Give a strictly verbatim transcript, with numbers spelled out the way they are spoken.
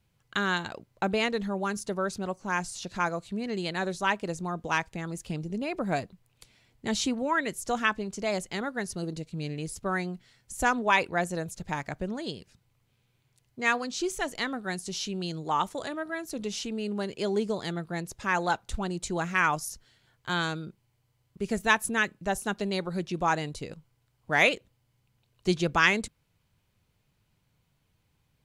uh, abandoned her once diverse middle-class Chicago community and others like it as more black families came to the neighborhood. Now, she warned it's still happening today as immigrants move into communities, spurring some white residents to pack up and leave. Now, when she says immigrants, does she mean lawful immigrants, or does she mean when illegal immigrants pile up twenty to a house? Um, because that's not that's not the neighborhood you bought into, right? Did you buy into?